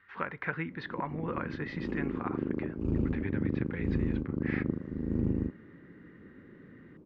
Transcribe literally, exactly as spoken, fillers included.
fra det karibiske område, og altså i sidste ende fra Afrika. Og det vender vi tilbage til, Jesper.